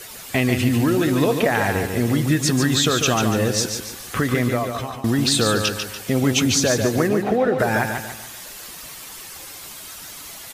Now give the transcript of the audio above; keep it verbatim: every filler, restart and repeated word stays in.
And if you really look at it, and we did some research on this, pregame dot com research, in which we said the winning quarterback